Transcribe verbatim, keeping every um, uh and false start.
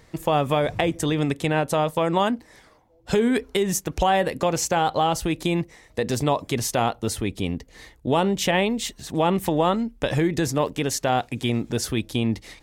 five oh eight one one, the Kennard Tire phone line. Who is the player that got a start last weekend that does not get a start this weekend? One change, one for one, but who does not get a start again this weekend?